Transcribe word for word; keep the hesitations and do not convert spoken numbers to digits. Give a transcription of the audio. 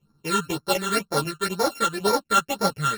এই ଦୋକାନରେ ପନିପରିବା ସବୁବେଳେ କେତେ କଥା